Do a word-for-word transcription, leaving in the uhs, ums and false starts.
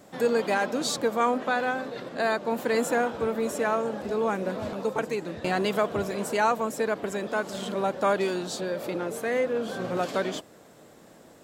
Delegados que vão para a Conferência Provincial de Luanda, do partido. A nível provincial vão ser apresentados os relatórios financeiros, os relatórios